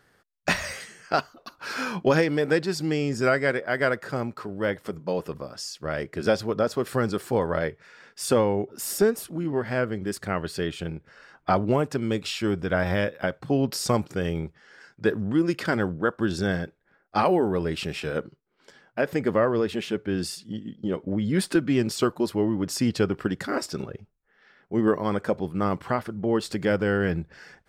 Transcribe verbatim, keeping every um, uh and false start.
Well, hey man, that just means that I got to I got to come correct for the both of us, right? Because that's what that's what friends are for, right? So since we were having this conversation, I wanted to make sure that I had I pulled something that really kind of represent our relationship. I think of our relationship as, you, you know, we used to be in circles where we would see each other pretty constantly. We were on a couple of nonprofit boards together, and